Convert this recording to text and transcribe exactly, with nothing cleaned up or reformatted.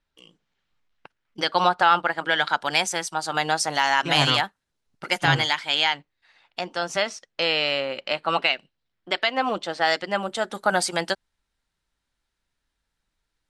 de cómo estaban, por ejemplo, los japoneses, más o menos en la Edad Claro, Media, porque estaban en claro. la Heian. Entonces, eh, es como que depende mucho, o sea, depende mucho de tus conocimientos